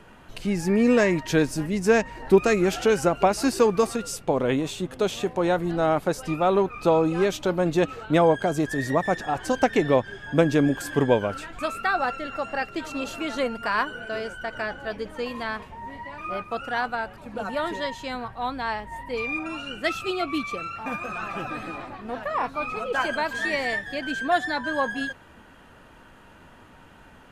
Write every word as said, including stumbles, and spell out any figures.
Kizmilejczyc. Widzę, tutaj jeszcze zapasy są dosyć spore. Jeśli ktoś się pojawi na festiwalu, to jeszcze będzie miał okazję coś złapać. A co takiego będzie mógł spróbować? Została tylko praktycznie świeżynka. To jest taka tradycyjna potrawa, która wiąże się ona z tym, ze świniobiciem. No tak, oczywiście, bo jak się kiedyś można było bić.